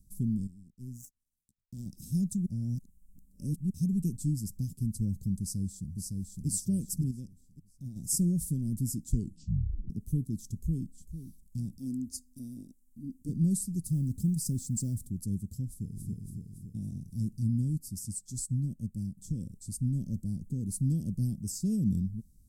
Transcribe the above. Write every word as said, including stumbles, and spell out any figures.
for me is uh, how do we uh, how do we get Jesus back into our conversation? conversation? It strikes me that uh, so often I visit church, the privilege to preach, uh, and uh, but most of the time the conversations afterwards over coffee, uh, I, I notice it's just not about church. It's not about God. It's not about the sermon.